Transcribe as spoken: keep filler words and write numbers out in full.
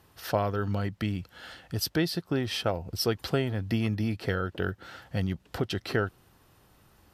father might be. It's basically a shell. It's like playing a D and D character, and you put your character